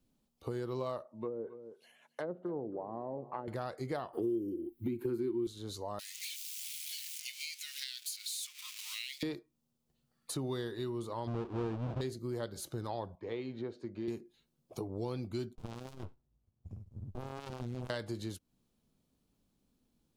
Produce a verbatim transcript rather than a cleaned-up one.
play it a lot, but after a while, I got it got old because it was just like you either had to super grind it to where it was almost where you basically had to spend all day just to get the one good. You had to just